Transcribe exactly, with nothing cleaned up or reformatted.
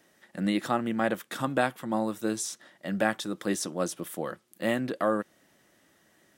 and the economy might have come back from all of this and back to the place it was before. And our